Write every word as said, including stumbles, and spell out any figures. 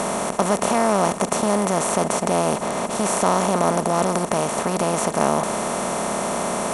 A vaquero at the tienda said today he saw him on the Guadalupe three days ago.